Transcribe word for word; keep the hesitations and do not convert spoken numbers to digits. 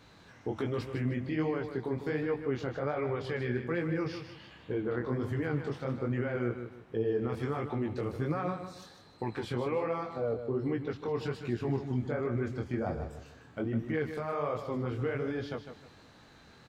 o que nos permitiu a este Concello pois acadar unha serie de premios, de reconocimientos, tanto a nivel nacional como internacional, porque se valora pois moitas cousas que somos punteros nesta cidade. A limpieza, as zonas verdes,